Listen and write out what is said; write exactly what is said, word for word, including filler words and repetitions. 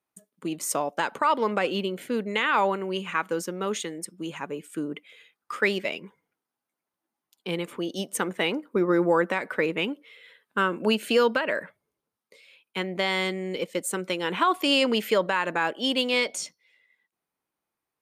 we've solved that problem by eating food now when we have those emotions. We have a food craving. And if we eat something, we reward that craving, um, we feel better. And then if it's something unhealthy and we feel bad about eating it,